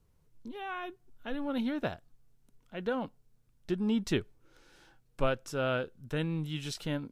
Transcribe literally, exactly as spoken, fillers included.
Yeah, I, I didn't want to hear that. I don't. Didn't need to. But uh, then you just can't